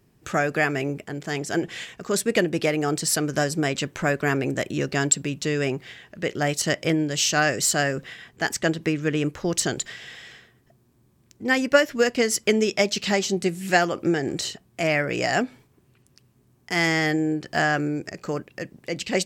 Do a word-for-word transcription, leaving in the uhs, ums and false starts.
programming and things. And of course, we're going to be getting onto some of those major programming that you're going to be doing a bit later in the show. So that's going to be really important. Now, you both work as in the education development area and um, called education